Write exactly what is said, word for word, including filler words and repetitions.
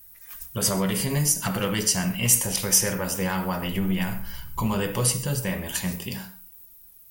Los aborígenes aprovechan estas reservas de agua de lluvia como depósitos de emergencia.